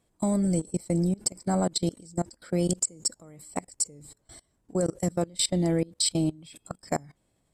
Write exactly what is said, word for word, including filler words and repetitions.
Only if a new technology is not created or effective will evolutionary change occur.